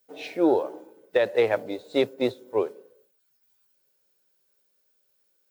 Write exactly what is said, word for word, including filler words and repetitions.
sure that they have received this fruit.